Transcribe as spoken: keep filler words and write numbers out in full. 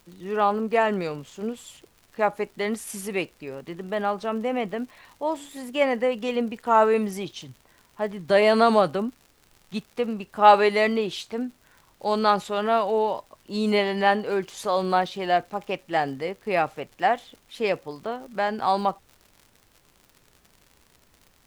Zühre Hanım gelmiyor musunuz? Kıyafetleriniz sizi bekliyor. Dedim ben alacağım demedim. Olsun siz gene de gelin bir kahvemizi için. Hadi dayanamadım. Gittim bir kahvelerini içtim. Ondan sonra o iğnelenen, ölçüsü alınan şeyler paketlendi. Kıyafetler şey yapıldı. Ben almak